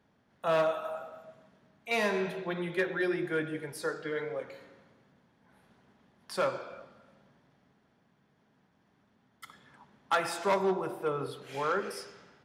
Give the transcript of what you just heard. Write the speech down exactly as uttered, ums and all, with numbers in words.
Uh, and when you get really good, you can start doing like, so I struggle with those words.